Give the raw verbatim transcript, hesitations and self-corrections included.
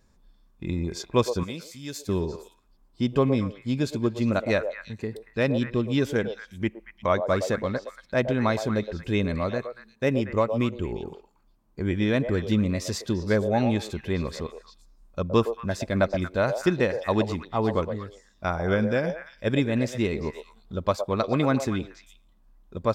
He is close to me. He used to, he told me he used to go gym. Yeah. Okay. Then he told me also had a bit like bicep on that. I told him I also like to train and all that. Then he brought me to, we went to a gym in S S two where Wong used to train also. Above Nasi Kandar Pelita, still there, our gym. Our gym. Yes. Uh, I went there. Every Wednesday I go. Lepas sekolah, only once a week. Lepas